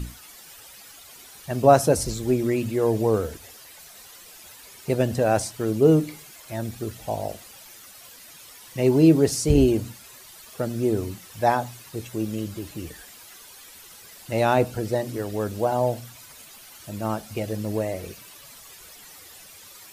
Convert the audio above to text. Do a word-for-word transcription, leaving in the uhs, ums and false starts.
And bless us as we read your word, given to us through Luke and through Paul. May we receive from you that which we need to hear. May I present your word well and not get in the way.